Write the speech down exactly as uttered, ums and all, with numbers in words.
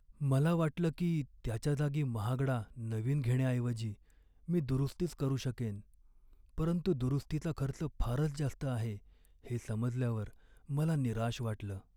मला वाटलं की त्याच्या जागी महागडा नवीन घेण्याऐवजी मी दुरुस्तीच करू शकेन, परंतु दुरुस्तीचा खर्च फारच जास्त आहे हे समजल्यावर मला निराश वाटलं.